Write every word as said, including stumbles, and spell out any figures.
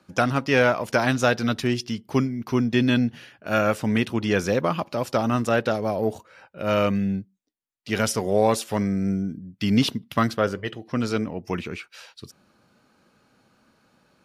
Dann habt ihr auf der einen Seite natürlich die Kunden, Kundinnen äh, vom Metro, die ihr selber habt, auf der anderen Seite aber auch ähm, die Restaurants, von die nicht zwangsweise Metro-Kunde sind, obwohl ich euch sozusagen